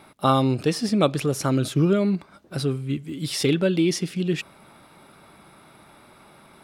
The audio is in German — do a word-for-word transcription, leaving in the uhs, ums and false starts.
Ähm, das ist immer ein bisschen ein Sammelsurium. Also wie, wie ich selber lese viele